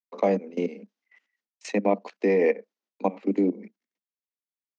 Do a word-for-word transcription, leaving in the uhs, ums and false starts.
高いのに、狭くて、ま、古い